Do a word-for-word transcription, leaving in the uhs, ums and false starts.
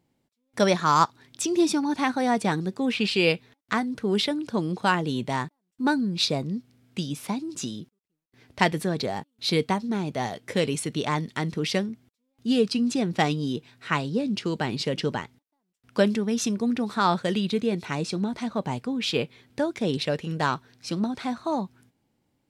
各位好，今天熊猫太后要讲的故事是安徒生童话里的《梦神》第三集，它的作者是丹麦的克里斯蒂安·安徒生，叶君健翻译，海燕出版社出版。关注微信公众号和荔枝电台熊猫太后摆故事，都可以收听到熊猫太后